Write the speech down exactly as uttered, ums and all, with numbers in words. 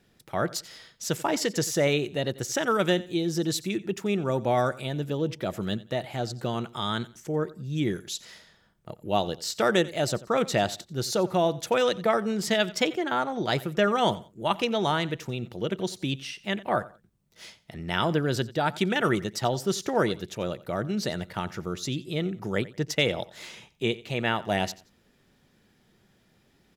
parts. Suffice it to say that at the center of it is a dispute between Robar and the village government that has gone on for years. But while it started as a protest, the so-called toilet gardens have taken on a life of their own, walking the line between political speech and art. And now there is a documentary that tells the story of the toilet gardens and the controversy in great detail. It came out last